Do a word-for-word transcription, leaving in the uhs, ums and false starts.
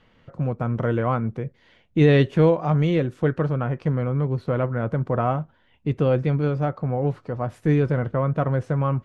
como tan relevante. Y de hecho, a mí él fue el personaje que menos me gustó de la primera temporada. Y todo el tiempo yo estaba como, uff, qué fastidio tener que aguantarme este man